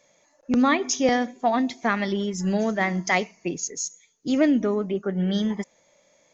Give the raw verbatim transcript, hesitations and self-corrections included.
You might hear font families more than typefaces, even though they could mean the same.